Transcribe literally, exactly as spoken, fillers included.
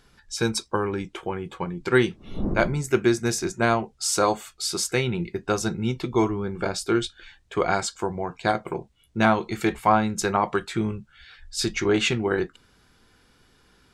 since early twenty twenty-three. That means the business is now self-sustaining. It doesn't need to go to investors to ask for more capital. Now, if it finds an opportune situation where it